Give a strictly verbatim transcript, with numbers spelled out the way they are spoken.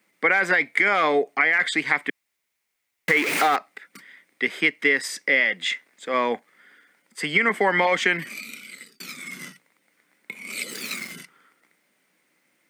But as I go, I actually have to pay up to hit this edge. So it's a uniform motion.